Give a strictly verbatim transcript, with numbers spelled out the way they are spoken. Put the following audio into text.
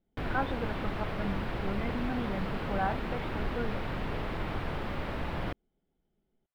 A causa della sua forte ambizione rimaneva impopolare presso i colleghi.